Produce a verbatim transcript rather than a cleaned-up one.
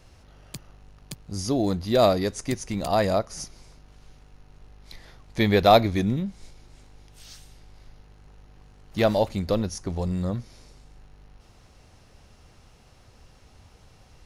So, und ja, jetzt geht's gegen Ajax. Wenn wir da gewinnen. Die haben auch gegen Donetsk gewonnen, ne?